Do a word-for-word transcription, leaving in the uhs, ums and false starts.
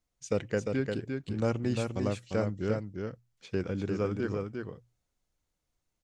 Serkat, Serkat diyor ki, diyor ki bunlar ne iş falan filan diyor. diyor. Şey Ali Rıza da diyor, diyor ki